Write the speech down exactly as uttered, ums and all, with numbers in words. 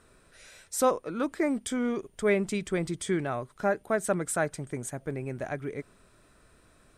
So looking to twenty twenty-two now, quite some exciting things happening in the agri